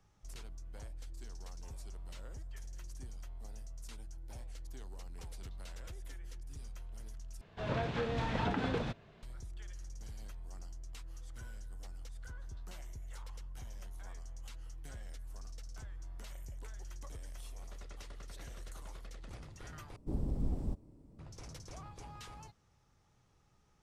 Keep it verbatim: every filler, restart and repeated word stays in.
To the back, still running to the back. Still running to the back, still running to the back. Still running to the back. Bag runner, bag runner, bag, bag runner, bag runner, bag, bag runner, bag runner.